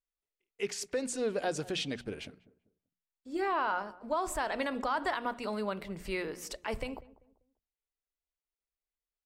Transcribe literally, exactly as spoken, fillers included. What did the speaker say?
expensive as a fishing expedition. Yeah, well said. I mean, I'm glad that I'm not the only one confused. I think